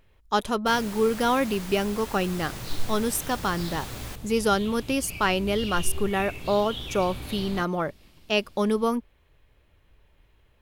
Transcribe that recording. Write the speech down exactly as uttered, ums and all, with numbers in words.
অথবা গুৰগাঁৱৰ দিব্যাংগ কন্যা অনুষ্কা পাণ্ডা, যি জন্মতেই স্পাইনেল মাস্কুলাৰ অ' ট্ৰ ফী নামৰ এক অনুবংশিক